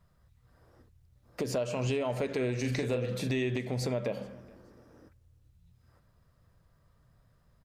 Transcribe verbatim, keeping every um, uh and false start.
Que ça a changé en fait euh, juste les habitudes des, des consommateurs.